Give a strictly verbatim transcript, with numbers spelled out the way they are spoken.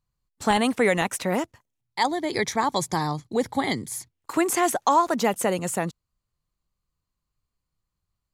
Planning for your next trip? Elevate your travel style with Quince. Quince has all the jet-setting essentials